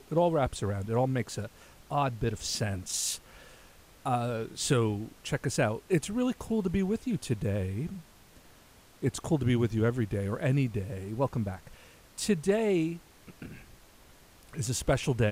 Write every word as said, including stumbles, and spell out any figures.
It all wraps around. It all makes a odd bit of sense. Uh, so check us out. It's really cool to be with you today. It's cool to be with you every day or any day. Welcome back. Today is a special day.